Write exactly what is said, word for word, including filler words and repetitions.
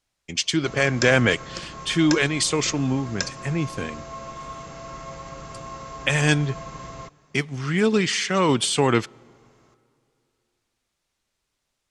to the pandemic, to any social movement, anything. And it really showed sort of